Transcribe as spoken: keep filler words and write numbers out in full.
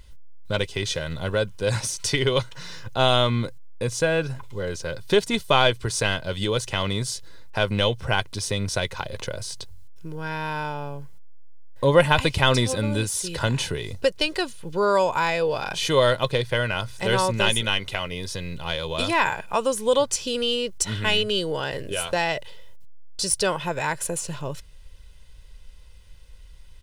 medication. I read this too. Um, it said, where is it? fifty-five percent of U S counties have no practicing psychiatrist. Wow. Over half the I counties totally in this country. That. But think of rural Iowa. Sure. Okay, fair enough. And there's ninety-nine those, counties in Iowa. Yeah. All those little teeny tiny mm-hmm. ones yeah. that just don't have access to health.